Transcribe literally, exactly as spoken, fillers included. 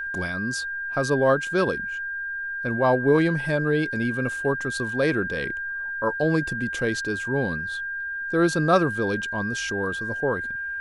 Glens has a large village, and while William Henry and even a fortress of later date are only to be traced as ruins, there is another village on the shores of the Horicon.